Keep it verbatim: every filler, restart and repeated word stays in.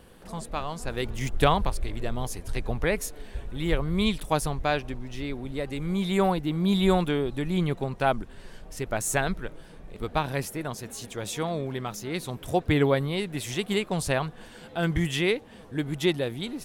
Transparence avec du temps, parce qu'évidemment c'est très complexe. Lire mille trois cents pages de budget où il y a des millions et des millions de, de lignes comptables, c'est pas simple. On ne peut pas rester dans cette situation où les Marseillais sont trop éloignés des sujets qui les concernent. Un budget, le budget de la ville,